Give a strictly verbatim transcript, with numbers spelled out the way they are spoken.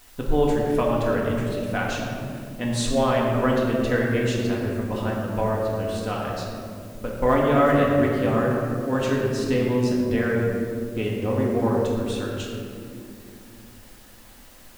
The poultry followed her in interested fashion, and swine grunted interrogations at her from behind the bars of their sties. But barnyard and rickyard, orchard and stables and dairy gave no reward to her search.